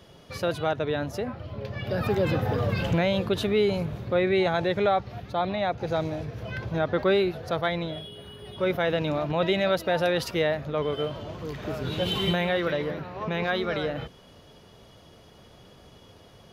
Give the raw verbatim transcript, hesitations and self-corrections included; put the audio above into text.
स्वच्छ भारत अभियान से। कैसे कह सकते हैं? नहीं कुछ भी, कोई भी यहाँ देख लो आप, सामने ही आपके सामने, यहाँ पे कोई सफाई नहीं है, कोई फ़ायदा नहीं हुआ। मोदी ने बस पैसा वेस्ट किया है लोगों को, महंगाई बढ़ाई है, महंगाई बढ़ी है।